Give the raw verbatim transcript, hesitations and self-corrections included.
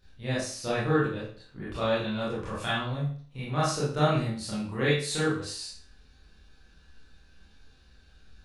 Yes, I heard of it, replied another profoundly. He must have done him some great service.